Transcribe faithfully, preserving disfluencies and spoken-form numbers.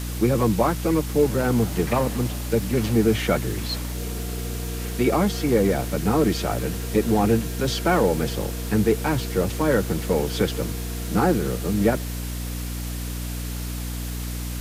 we have embarked on a program of development that gives me the shudders. The R C A F had now decided it wanted the Sparrow missile and the Astra fire control system. Neither of them yet